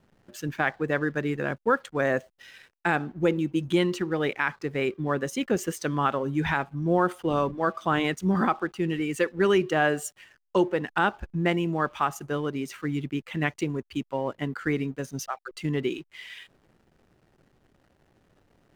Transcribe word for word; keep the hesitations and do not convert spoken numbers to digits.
In fact, with everybody that I've worked with, um, when you begin to really activate more this ecosystem model, you have more flow, more clients, more opportunities. It really does open up many more possibilities for you to be connecting with people and creating business opportunity.